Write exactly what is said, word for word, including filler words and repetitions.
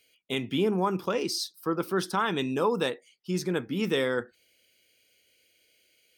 and be in one place for the first time and know that he's going to be there